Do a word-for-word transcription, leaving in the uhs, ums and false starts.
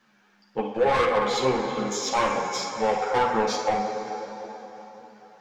The boy observed in silence while progress halted.